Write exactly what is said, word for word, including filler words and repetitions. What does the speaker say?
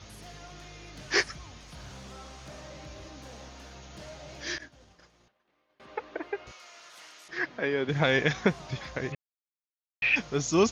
ايوه دي حقيقة دي حقيقة. بس بص